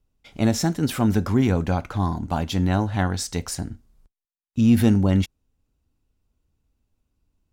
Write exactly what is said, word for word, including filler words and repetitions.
In a sentence from the grio dot com by Janelle Harris Dixon, even when